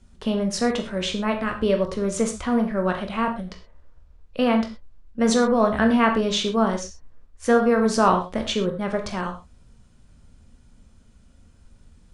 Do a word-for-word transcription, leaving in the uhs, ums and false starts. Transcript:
came in search of her, she might not be able to resist telling her what had happened. And, miserable and unhappy as she was, Sylvia resolved that she would never tell.